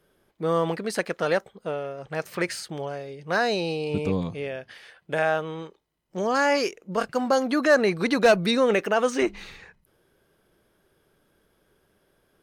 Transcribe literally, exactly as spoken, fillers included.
mungkin bisa kita lihat uh, Netflix mulai naik. Betul. Ya. Dan mulai berkembang juga nih. Gue juga bingung nih kenapa sih